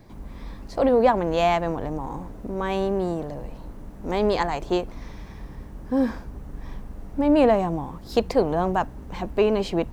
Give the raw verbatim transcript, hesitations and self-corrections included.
ช่วงนี้ทุกอย่างมันแย่ไปหมดเลยหมอไม่มีเลยไม่มีอะไรที่ไม่มีเลยอะหมอคิดถึงเรื่องแบบแฮปปี้ในชีวิต